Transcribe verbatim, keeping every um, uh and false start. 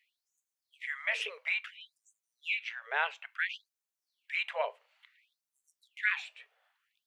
If you're missing B twelve, major mass depression. B twelve. Stressed.